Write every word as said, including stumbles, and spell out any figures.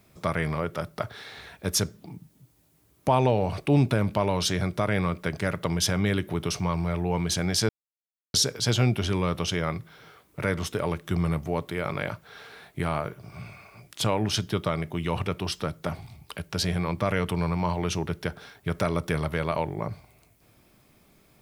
tarinoita, että, että se palo, tunteen palo siihen tarinoiden kertomiseen ja mielikuvitusmaailmojen luomiseen, niin se, se, se syntyi silloin jo tosiaan reilusti alle kymmenvuotiaana ja, ja se on ollut sitten jotain niin kuin johdatusta, että, että siihen on tarjoutunut ne mahdollisuudet ja, ja tällä tiellä vielä ollaan.